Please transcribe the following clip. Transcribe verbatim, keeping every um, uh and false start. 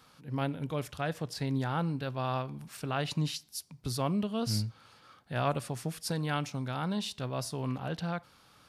Ich meine, ein Golf drei vor zehn Jahren, der war vielleicht nichts Besonderes. Mhm. Ja, oder vor fünfzehn Jahren schon gar nicht. Da war es so ein Alltag.